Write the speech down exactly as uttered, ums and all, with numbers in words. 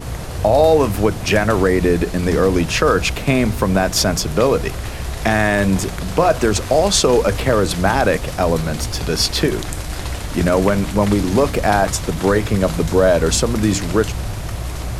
all of what generated in the early church came from that sensibility. And, but there's also a charismatic element to this too. You know, when, when we look at the breaking of the bread or some of these rich,